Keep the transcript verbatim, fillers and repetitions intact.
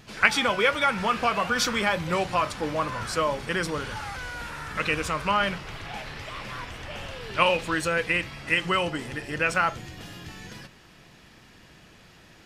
Actually, no, we haven't gotten one pot, but I'm pretty sure we had no pots for one of them, so it is what it is. Okay, this one's mine. No, Frieza, it, it will be. It, it does happen.